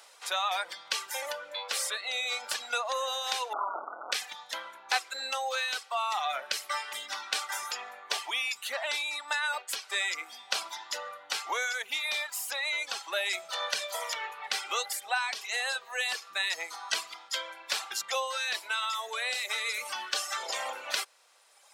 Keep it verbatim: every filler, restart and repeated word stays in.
Dark, sing to no one at the Nowhere Bar. We came out today, we're here to sing and play. Looks like everything is going our way.